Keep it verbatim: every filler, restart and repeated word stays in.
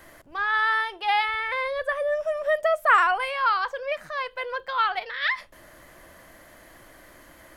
มาแกจะให้ฉันเป็นเพื่อนเจ้าสาวเลยเหรอฉันไม่เคยเป็นมาก่อนเลยนะ